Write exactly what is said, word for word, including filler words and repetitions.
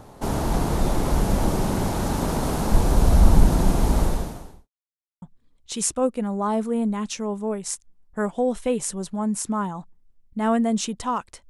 She spoke in a lively and natural voice. Her whole face was one smile. Now and then she talked,